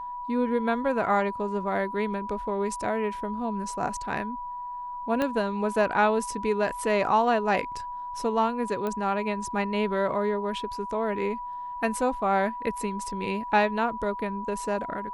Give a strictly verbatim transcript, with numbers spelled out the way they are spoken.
You would remember the articles of our agreement before we started from home this last time. One of them was that I was to be let say all I liked, so long as it was not against my neighbor or your worship's authority, and so far, it seems to me, I have not broken the said article.